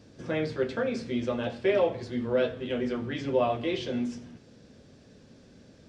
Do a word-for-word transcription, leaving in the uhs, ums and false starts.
Claims for attorney's fees on that fail because we've read, you know, these are reasonable allegations.